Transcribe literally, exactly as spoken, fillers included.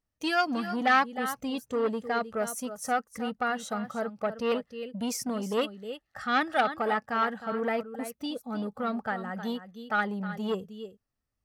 त्यो महिला कुस्ती टोलीका प्रशिक्षक कृपाशङ्कर पटेल बिश्नोईले खान र कलाकारहरूलाई कुस्ती अनुक्रमका लागि तालिम दिए।